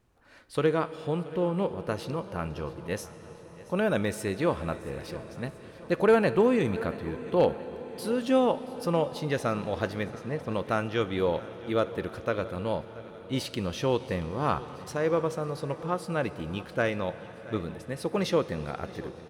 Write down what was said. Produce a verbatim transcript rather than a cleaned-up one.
それが本当の私の誕生日です。このようなメッセージを放っていらっしゃるんですね。でこれはね、どういう意味かというと、通常その信者さんをはじめですね、その誕生日を祝っている方々の意識の焦点は、サイババさんのそのパーソナリティ、肉体の部分ですね、そこに焦点が合ってる